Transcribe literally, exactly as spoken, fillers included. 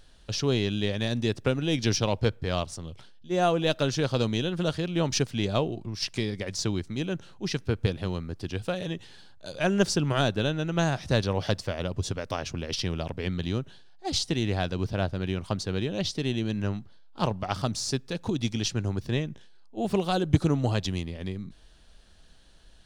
شوي اللي يعني أندية بريمير ليج جو شراو بيبي أرسنال لياو اللي أقل شوي خذوا ميلان في الأخير اليوم شوف لياو وش قاعد يسوي في ميلان وشوف بيبي الحين وين متجه فيعني على نفس المعادلة أنا ما أحتاج أروح أدفع على أبو سبعة عشر ولا عشرين ولا أربعين مليون أشتري لي هذا أبو ثلاثة مليون خمسة مليون أشتري لي منهم أربعة خمسة ستة كود يقلش منهم اثنين وفي الغالب بيكونوا مهاجمين يعني